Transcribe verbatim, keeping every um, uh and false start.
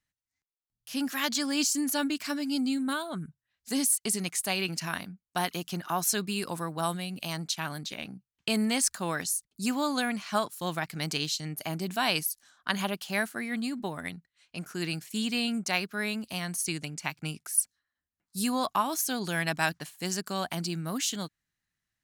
Congratulations on becoming a new mom. This is an exciting time, but it can also be overwhelming and challenging. In this course, you will learn helpful recommendations and advice on how to care for your newborn, including feeding, diapering, and soothing techniques. You will also learn about the physical and emotional